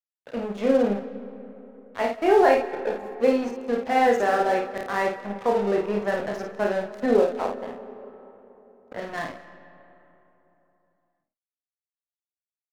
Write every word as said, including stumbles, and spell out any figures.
in June. I feel like these two pairs are like, I can probably give them as a present too or something. They're nice.